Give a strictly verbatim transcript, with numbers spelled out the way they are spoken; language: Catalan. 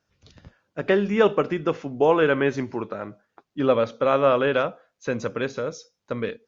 Aquell dia el partit de futbol era més important, i la vesprada a l'era, sense presses, també.